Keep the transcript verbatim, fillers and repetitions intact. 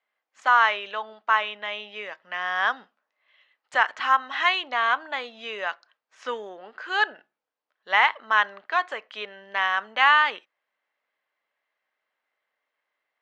ใส่ลงไปในเหยือกน้ำจะทำให้น้ำในเหยือกสูงขึ้นและมันก็จะกินน้ำได้